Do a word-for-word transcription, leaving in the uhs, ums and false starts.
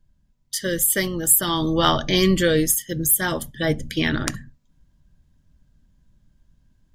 to sing the song while Andrews himself played the piano.